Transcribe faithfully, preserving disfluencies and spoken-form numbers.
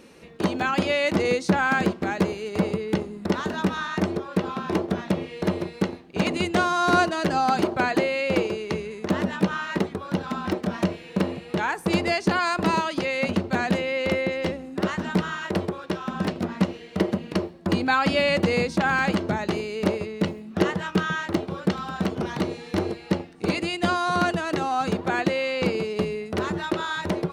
Il mariait déjà, il parlait. Il dit non, non, non, il parlait. Car si déjà marié, il parlait. Il mariait déjà, il parlait. Il dit non, non, non, il parlait.